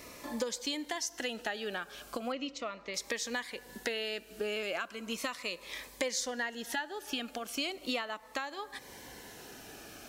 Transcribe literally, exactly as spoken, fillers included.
doscientos treinta y uno. Como he dicho antes, personaje, pe, pe, aprendizaje personalizado cien por cien y adaptado